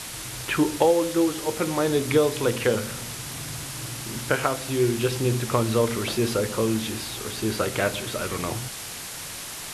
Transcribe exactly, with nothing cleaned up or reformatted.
To all those open-minded girls like her, perhaps you just need to consult or see a psychologist or see a psychiatrist, I don't know.